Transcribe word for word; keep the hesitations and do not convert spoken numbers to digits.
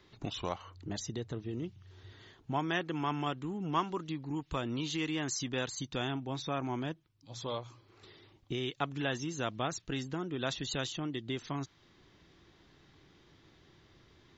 Bonsoir. Merci d'être venu. Mohamed Mamadou, membre du groupe nigérien Cyber Citoyen. Bonsoir Mohamed. Bonsoir. Et Abdelaziz Abbas, président de l'association de défense